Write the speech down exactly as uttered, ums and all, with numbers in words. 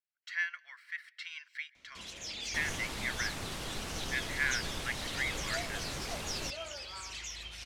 ten or fifteen feet tall, standing erect, and had, like the green marshes,